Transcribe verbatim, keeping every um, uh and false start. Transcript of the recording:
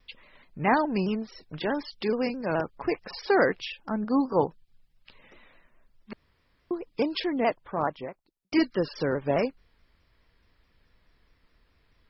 now means just doing a quick search on Google. The Internet Project did the survey